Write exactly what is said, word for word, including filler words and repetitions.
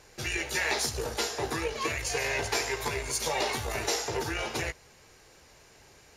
Be a gangster, a real gangster ass nigga plays his cards right. A real gangster.